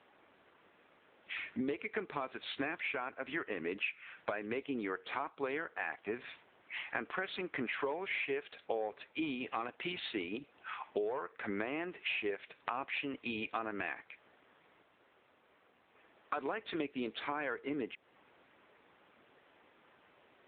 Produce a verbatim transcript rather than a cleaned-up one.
Make a composite snapshot of your image by making your top layer active and pressing control shift alt E on a P C or command shift option E on a Mac. I'd like to make the entire image